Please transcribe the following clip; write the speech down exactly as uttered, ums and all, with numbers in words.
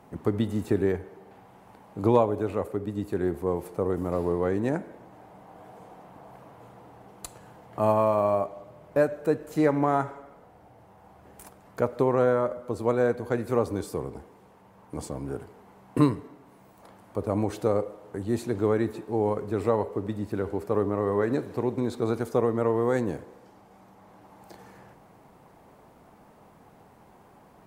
победители, главы держав-победителей во Второй мировой войне. Это тема, которая позволяет уходить в разные стороны, на самом деле. Потому что если говорить о державах-победителях во Второй мировой войне, то трудно не сказать о Второй мировой войне.